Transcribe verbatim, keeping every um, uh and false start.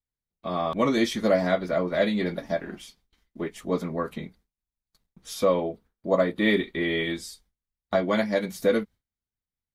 Uh, one of the issues that I have is I was adding it in the headers, which wasn't working. So what I did is I went ahead, instead of